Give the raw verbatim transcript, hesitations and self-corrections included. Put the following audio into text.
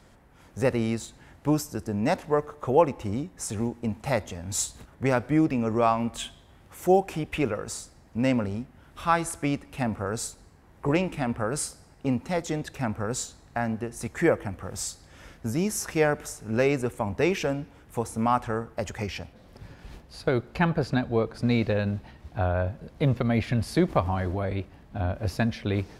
That is, boost the network quality through intelligence. We are building around four key pillars, namely high-speed campus, green campus, intelligent campus, and secure campus. This helps lay the foundation for smarter education. So campus networks need an uh, information superhighway, uh, essentially,